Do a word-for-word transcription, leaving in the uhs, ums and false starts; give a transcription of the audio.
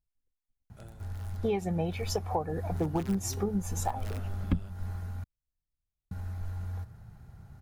He is a major supporter of the Wooden Spoon Society.